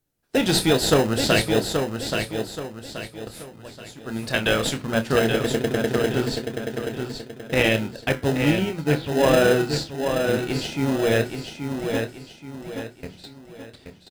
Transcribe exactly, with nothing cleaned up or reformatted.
They just feel so recycled, so recycled, so recycled. Like Super Nintendo, Super Metroid, Super Metroid, and I believe this was an issue with issue with issue with.